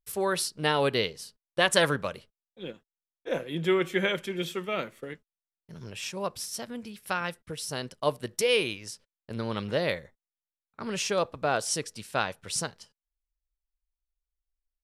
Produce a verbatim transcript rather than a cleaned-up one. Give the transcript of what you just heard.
force nowadays. That's everybody. Yeah. Yeah, you do what you have to to survive, right? And I'm going to show up seventy-five percent of the days, and then when I'm there, I'm going to show up about sixty-five percent.